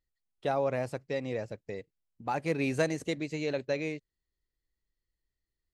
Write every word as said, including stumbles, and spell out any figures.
क्या वो रह सकते हैं नहीं रह सकते। बाकी रीजन इसके पीछे ये लगता है कि